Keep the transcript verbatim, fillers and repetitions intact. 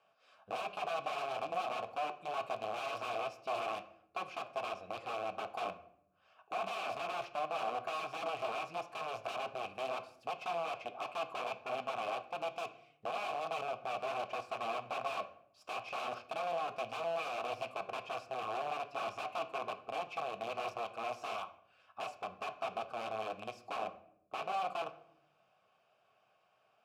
Veľký liberálny výhovor kút niekedy leze listele, to však teraz necháme bokom. Údaje z novej štúdie ukázali, že nezískanie zdravotných výhod z cvičenia či akékoľvek pohybenej aktivity nie je nevyhnutné dlhé časové obdobie. Stačia už tri minúty denne a riziko predčasného úmrtia z akékoľvek príčiny výrazne klesá. Aspoň toto deklaruje výskum. Podľa